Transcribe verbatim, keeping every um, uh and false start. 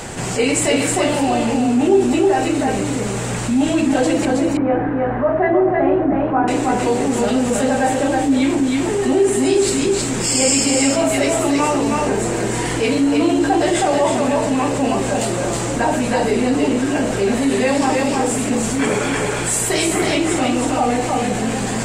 Ele sempre foi muito inteligente. Muito, a gente, a gente, você não tem nem quarenta e poucos anos, você já vai ter mil, mil, não existe. E ele dizia, vocês são malucos. Ele nunca deixou o orgulho tomar conta da vida dele. Ele viveu uma vida assim, sempre pensando no coletivo.